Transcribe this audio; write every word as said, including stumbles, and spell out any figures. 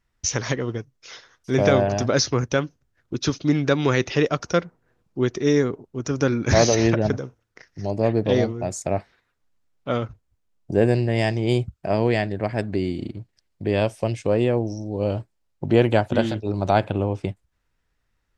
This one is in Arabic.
اسهل حاجه بجد، اللي انت ما ف بتبقاش مهتم وتشوف مين دمه هيتحرق اكتر، وت ايه وتفضل اه ده تحرق بيجي في انا، دم. الموضوع بيبقى ممتع ايوه. الصراحة. اه. زائد ان يعني ايه اهو، يعني الواحد بي بيهفن شوية و... وبيرجع في الاخر امم. للمدعكة اللي هو فيها.